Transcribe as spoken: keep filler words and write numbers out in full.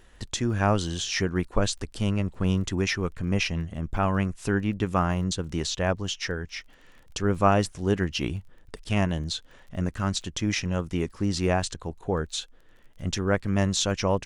The two houses should request the king and queen to issue a commission empowering thirty divines of the established church to revise the liturgy, the canons, and the constitution of the ecclesiastical courts, and to recommend such alterations